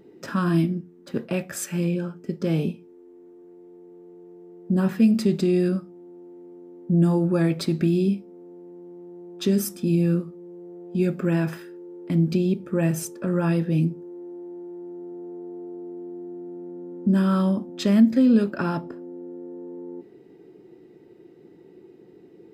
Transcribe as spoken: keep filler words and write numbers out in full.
time to exhale today. Nothing to do, nowhere to be, just you, your breath, and deep rest arriving. Now gently look up